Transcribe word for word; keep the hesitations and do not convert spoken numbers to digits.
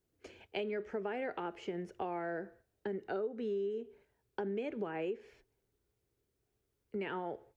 And your provider options are an O B, a midwife. Now,